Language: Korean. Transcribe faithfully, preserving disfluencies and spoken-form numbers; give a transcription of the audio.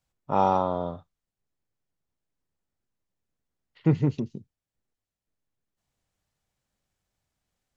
아,